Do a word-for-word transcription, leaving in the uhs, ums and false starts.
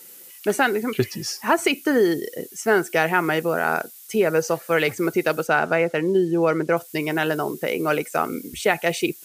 Men sen liksom, här sitter vi svenskar hemma i våra tv-soffor liksom, och tittar på så här, vad heter det, nyår med drottningen eller någonting och liksom käkar chips